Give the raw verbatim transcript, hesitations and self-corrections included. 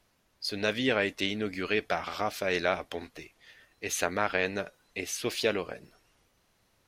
Ce navire a été inauguré par Raffaella Ponte et sa marraine est Sophia Loren.